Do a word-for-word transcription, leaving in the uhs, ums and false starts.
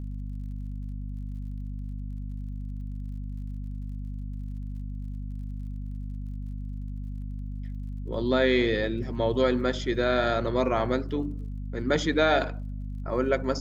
والله ال- موضوع المشي ده أنا مرة عملته. المشي ده أقول لك مثلا